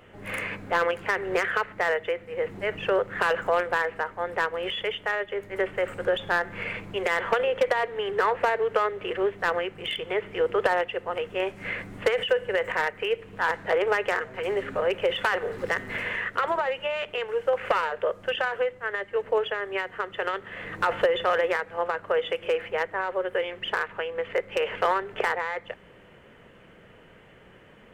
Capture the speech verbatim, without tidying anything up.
دمای کمینه هفت درجه زیر صفر شد. خلخال و ارزخان دمای شش درجه زیر صفر رو داشتن. این در حالیه که در مینا و رودان دیروز دمای بیشینه سی و دو درجه بالای صفر شد که به ترتیب سردترین و گرمترین ایستگاه‌های کشورمون بودن. اما برای امروز و فردا تو شهرهای صنعتی و پرجمعیت همچنان افزایش آلاینده‌ها و کاهش کیفیت هوا رو داریم. شهرهایی مثل تهران، کرج،